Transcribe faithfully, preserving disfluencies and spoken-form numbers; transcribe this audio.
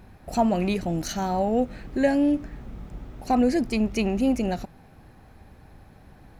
ความหวังดีของเขาเรื่องความรู้สึกจริงๆที่จริงๆแล้ว